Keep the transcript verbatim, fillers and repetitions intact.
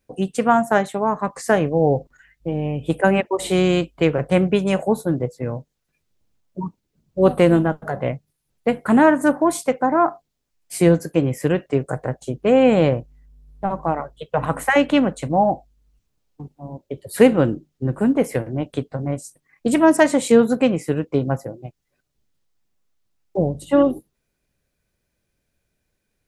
一番最初は白菜を、えー日陰干しっていうか、天秤に干すんですよ。工程の中で。で、必ず干してから塩漬けにするっていう形で、だからきっと白菜キムチも、あのえっと、水分抜くんですよね、きっとね。一番最初塩漬けにするって言いますよね。そう塩